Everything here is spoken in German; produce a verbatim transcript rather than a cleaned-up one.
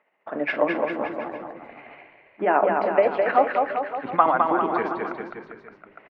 Von den Schlosshof. Ja, und ja, welche Kauf? Ich mache mal einen Fototest.